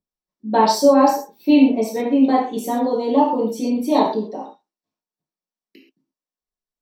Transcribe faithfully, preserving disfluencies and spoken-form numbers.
Basoaz film ezberdin bat izango dela kontzientzia hartuta.